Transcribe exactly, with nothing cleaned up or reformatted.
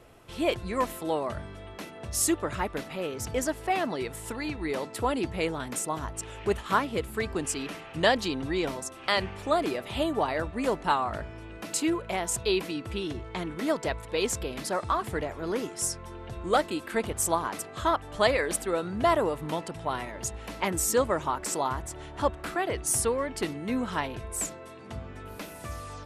Hit your floor. Super Hyper Pays is a family of three reeled twenty payline slots with high hit frequency, nudging reels, and plenty of haywire reel power. two S A V P and reel depth base games are offered at release. Lucky Cricket slots hop players through a meadow of multipliers, and Silverhawk slots help credit soar to new heights.